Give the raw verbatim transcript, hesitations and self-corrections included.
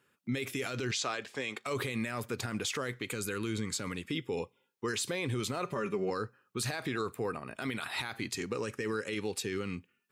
make the other side think, OK, now's the time to strike because they're losing so many people. Whereas Spain, who was not a part of the war, was happy to report on it. I mean, not happy to, but like they were able to. And